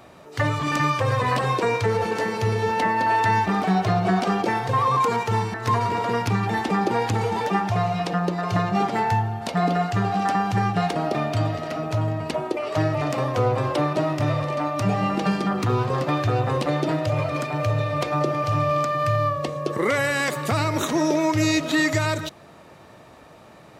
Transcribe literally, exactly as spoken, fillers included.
ریختم خونی جگر